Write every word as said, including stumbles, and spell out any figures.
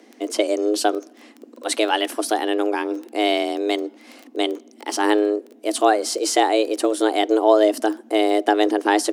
til ende, som måske var lidt frustrerende nogle gange. Øh, men, men altså han, jeg tror især i to tusind og atten, året efter, øh, der vendte han faktisk